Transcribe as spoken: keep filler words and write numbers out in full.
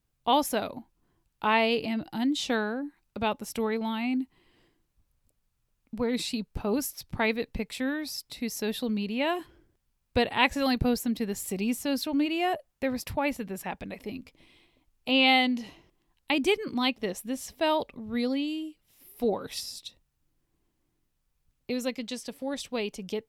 Also, I am unsure about the storyline where she posts private pictures to social media, but accidentally posts them to the city's social media. There was twice that this happened, I think. And I didn't like this. This felt really forced. It was like a, just a forced way to get